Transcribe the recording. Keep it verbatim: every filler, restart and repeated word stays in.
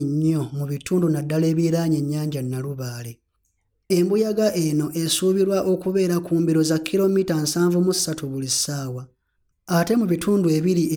nnyo mu bitundu naddala ebiriraanye ennyanja Nalubaale. Embuyaga eno esuubirwa okubeera ku mbiro za kilomita nsanvu mu ssatu buli ssaawa. Ate mu bitundu ebiri